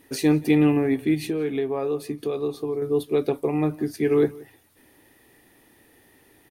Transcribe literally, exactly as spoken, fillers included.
La estación tiene un edificio elevado situado sobre dos plataformas que sirve